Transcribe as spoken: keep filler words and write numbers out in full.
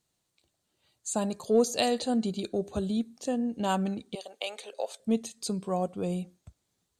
Seine Großeltern, die die Oper liebten, nahmen ihren Enkel oft mit zum Broadway.